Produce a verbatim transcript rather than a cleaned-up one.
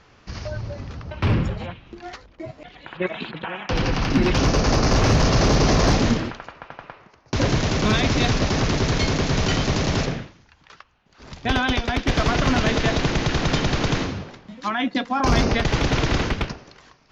Ahora ahí se fueron, ahí se